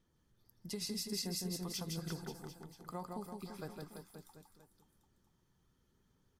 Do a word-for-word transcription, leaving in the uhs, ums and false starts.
Dziesięć tysięcy niepotrzebnych ruchów, kroków i chwytów.